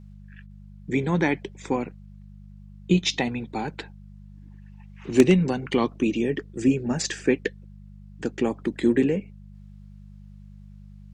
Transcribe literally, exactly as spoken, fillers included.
We know that for each timing path, within one clock period, we must fit the clock to Q delay